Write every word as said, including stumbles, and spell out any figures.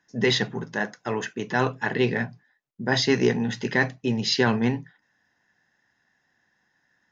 D'ésser portat a l'hospital a Riga, va ser diagnosticat inicialment